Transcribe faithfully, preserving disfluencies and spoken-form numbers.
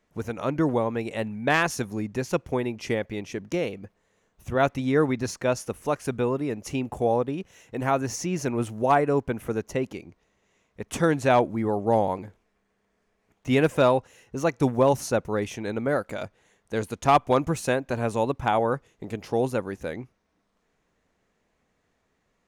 with an underwhelming and massively disappointing championship game. Throughout the year, we discussed the flexibility and team quality and how the season was wide open for the taking. It turns out we were wrong. The N F L is like the wealth separation in America. There's the top one percent that has all the power and controls everything.